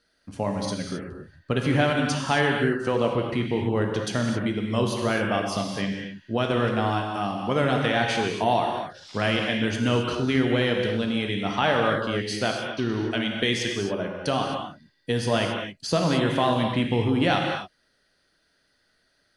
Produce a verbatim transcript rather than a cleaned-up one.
conformist in a group. But if you have an entire group filled up with people who are determined to be the most right about something, whether or not um, whether or not they actually are, right? And there's no clear way of delineating the hierarchy except through, I mean, basically what I've done is like, suddenly you're following people who, yeah,